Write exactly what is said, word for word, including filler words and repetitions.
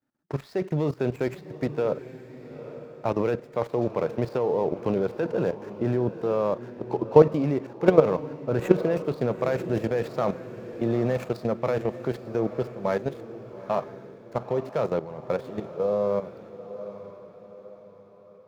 Почти всеки възрастен човек ще се пита: а добре, ти това ще го правиш? Мисъл, от университета ли? Или от а, кой ти, или, примерно, решил си нещо да си направиш да живееш сам, или нещо да си направиш вкъщи да го къстомайзнеш, а това кой ти каза да го направиш? Или, а,